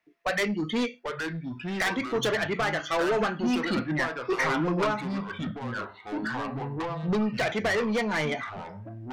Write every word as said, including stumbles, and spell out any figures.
ประเด็นอยู่ที่ประเด็นอยู่ที่การที่กูจะไปอธิบายกับเขาว่าวันที่ผิดเนี่ยกูถามมึงว่ามึงถามมึงว่ามึงจะอธิบายเรื่องนี้ยังไงอ่ะ